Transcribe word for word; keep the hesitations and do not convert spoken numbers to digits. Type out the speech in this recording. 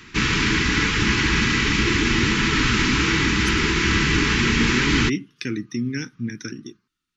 Demanar-li al marit que li tinga net el llit.